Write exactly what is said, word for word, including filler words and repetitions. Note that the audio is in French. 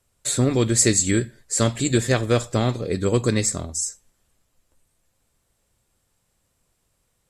sombre de ses yeux s'emplit de ferveur tendre et de reconnaissance.